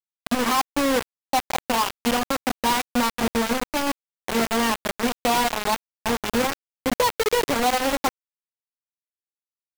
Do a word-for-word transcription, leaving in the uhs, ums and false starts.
you have to set a clock. You don't have to buy them out and do anything, and you're going to have to reset and watch the video. It's up to you, whatever